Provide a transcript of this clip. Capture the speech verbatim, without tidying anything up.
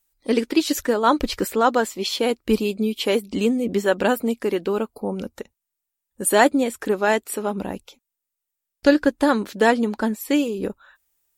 Электрическая лампочка слабо освещает переднюю часть длинной безобразной коридора комнаты. Задняя скрывается во мраке. Только там, в дальнем конце ее,